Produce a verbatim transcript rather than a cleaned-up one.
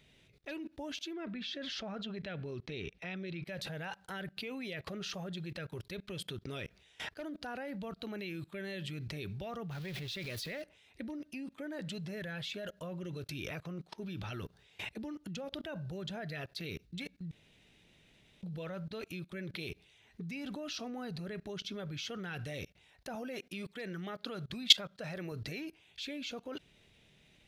এখন পশ্চিমা বিশ্বের সহযোগিতা বলতে আমেরিকা ছাড়া আর কেউই এখন সহযোগিতা করতে প্রস্তুত নয়, কারণ তারাই বর্তমানে ইউক্রেনের যুদ্ধে বড়ভাবে ফেঁসে গেছে এবং ইউক্রেনের যুদ্ধে রাশিয়ার অগ্রগতি এখন খুবই ভালো এবং যতটা বোঝা যাচ্ছে যে বরাদ্দ ইউক্রেনকে দীর্ঘ সময় ধরে পশ্চিমা বিশ্ব না দেয়, তাহলে ইউক্রেন মাত্র দুই সপ্তাহের মধ্যেই সেই সকল